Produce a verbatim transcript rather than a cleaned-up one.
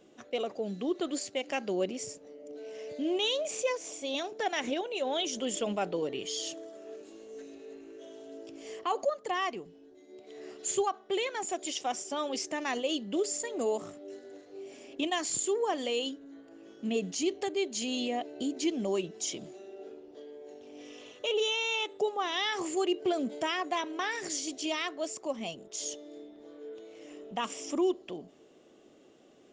pela conduta dos pecadores, nem se assenta nas reuniões dos zombadores. Ao contrário, sua plena satisfação está na lei do Senhor, e na sua lei medita de dia e de noite. Ele é como a árvore plantada à margem de águas correntes. Dá fruto